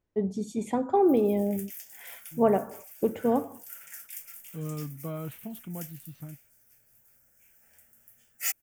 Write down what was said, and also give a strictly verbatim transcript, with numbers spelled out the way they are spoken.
d'ici cinq ans, mais euh, voilà. Et toi? Euh, bah, je pense que moi, d'ici cinq